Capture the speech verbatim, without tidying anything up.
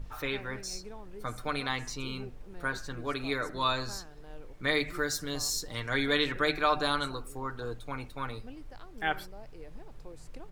favorites from twenty nineteen. Preston, what a year it was. Merry Christmas, and are you ready to break it all down and look forward to twenty twenty? Absolutely.